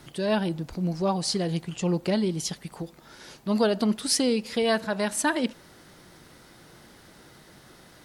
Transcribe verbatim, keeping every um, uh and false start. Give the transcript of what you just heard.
et de promouvoir aussi l'agriculture locale et les circuits courts. Donc voilà, donc tout s'est créé à travers ça. Et